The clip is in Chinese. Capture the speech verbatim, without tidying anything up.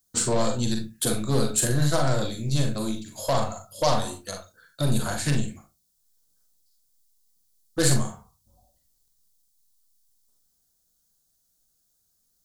说你的整个全身上下的零件都已经换了换了一遍了，那你还是你吗？为什么？